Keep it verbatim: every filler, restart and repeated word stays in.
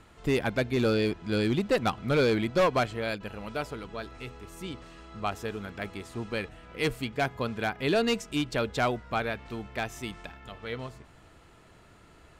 ¿Este ataque lo, de, lo debilita? No, no lo debilitó. Va a llegar al terremotazo, lo cual este sí va a ser un ataque súper eficaz contra el Onix. Y chau chau para tu casita. Nos vemos.